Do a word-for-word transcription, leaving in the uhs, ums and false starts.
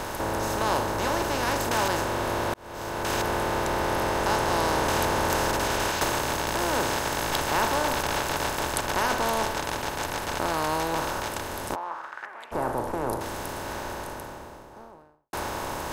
Smell. The only thing I smell is... Uh-oh. Hmm. Apple? Apple. Oh. Oh, I like apple too.